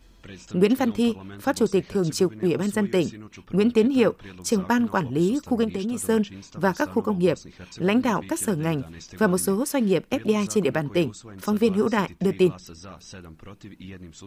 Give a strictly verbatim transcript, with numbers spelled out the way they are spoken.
Nguyễn Văn Thi, Phó Chủ tịch Thường trực Ủy ban nhân dân tỉnh, Nguyễn Tiến Hiệu, Trưởng ban Quản lý Khu Kinh tế Nghi Sơn và các khu công nghiệp, lãnh đạo các sở ngành và một số doanh nghiệp ép đê i trên địa bàn tỉnh. Phóng viên Hữu Đại đưa tin.